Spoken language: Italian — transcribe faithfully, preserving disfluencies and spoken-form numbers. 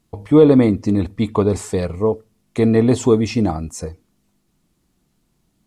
più elementi nel picco del ferro che nelle sue vicinanze.